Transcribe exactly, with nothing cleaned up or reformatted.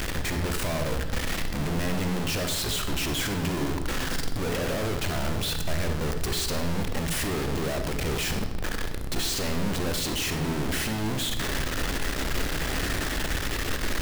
to her father and demanding the justice which is her due, but at other times I have both disdained and feared the application, disdained lest it should be refused,